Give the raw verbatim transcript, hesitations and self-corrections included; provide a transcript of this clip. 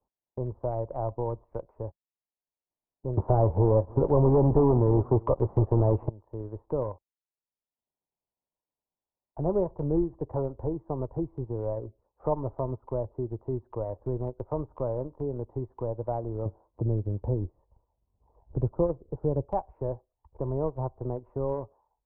inside our board structure inside here, so that when we undo a move, we've got this information to restore. And then we have to move the current piece on the pieces array from the from square to the to square. So we make the from square empty and the to square the value of the moving piece. But of course, if we had a capture, then we also have to make sure